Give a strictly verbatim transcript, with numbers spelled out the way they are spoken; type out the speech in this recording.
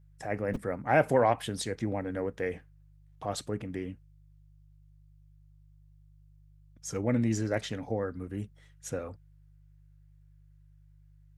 tagline from. I have four options here if you want to know what they possibly can be. So one of these is actually a horror movie. So